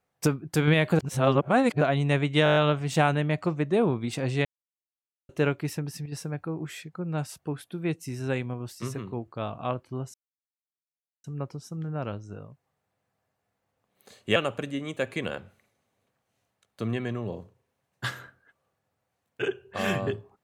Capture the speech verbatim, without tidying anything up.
to, to by mě jako to ani neviděl v žádném jako videu, víš, a že ty roky si myslím, že jsem jako už jako na spoustu věcí ze zajímavosti mm-hmm. se koukal, ale tohle jsem na to jsem nenarazil. Já na prdění taky ne. To mě minulo. A...